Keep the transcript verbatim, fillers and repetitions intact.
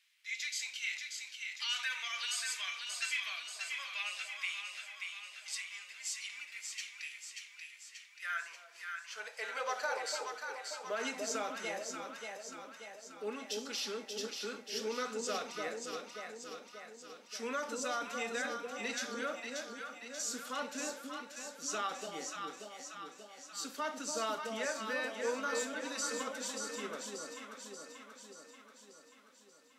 Diyeceksin ki, diyeceksin ki Adem varlıksız varlık. Nasıl bir varlık? Ama varlık değil. Bizim bildiğimiz ilmi bir vücut değil. Yani, yani şöyle elime bakar mısın? Mahiyet-i zatiye, onun çıkışı, çıktı, şuunat-ı zatiye. Şuunat-ı zatiyeden ne çıkıyor? Sıfat-ı zatiye. Sıfat-ı zatiye ve ondan sonra bir de sıfat-ı sıfatiye var.